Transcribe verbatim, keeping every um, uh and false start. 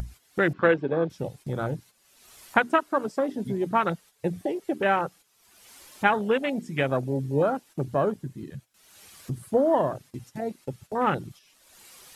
very presidential, you know. Have tough conversations with your partner and think about how living together will work for both of you before you take the plunge